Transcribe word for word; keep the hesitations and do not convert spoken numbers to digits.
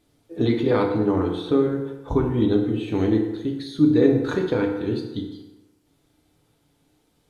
L'éclair atteignant le sol produit une impulsion électrique soudaine très caractéristique.